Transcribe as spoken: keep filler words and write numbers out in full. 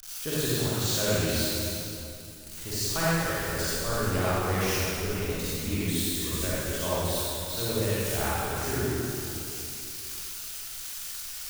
Just as one studies, his typewriter is part of the operation of putting it into use to affect results so that it got the truth.